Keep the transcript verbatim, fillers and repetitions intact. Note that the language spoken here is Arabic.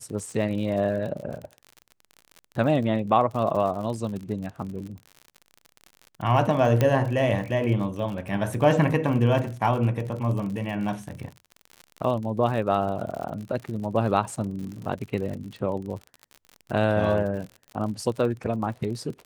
بس بس يعني آه، تمام يعني بعرف أ- انظم الدنيا الحمد لله. عامة بعد كده هتلاقي هتلاقي اللي ينظم لك يعني، بس كويس انك انت من دلوقتي تتعود انك انت تنظم الدنيا لنفسك يعني. اه الموضوع هيبقى، أنا متأكد الموضوع هيبقى احسن بعد كده يعني ان شاء الله. ان شاء الله. آه انا انبسطت قوي بالكلام معاك يا يوسف.